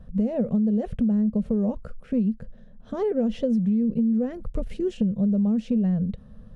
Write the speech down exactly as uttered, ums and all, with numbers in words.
There, on the left bank of a rock creek, high rushes grew in rank profusion on the marshy land.